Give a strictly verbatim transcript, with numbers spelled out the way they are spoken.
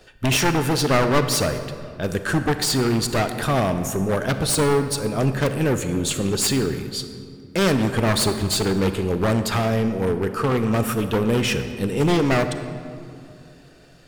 Be sure to visit our website at the kubrick series dot com for more episodes and uncut interviews from the series. And you can also consider making a one-time or recurring monthly donation in any amount